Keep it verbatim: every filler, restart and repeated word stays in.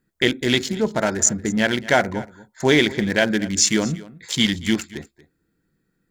El elegido para desempeñar el cargo fue el general de división Gil Yuste.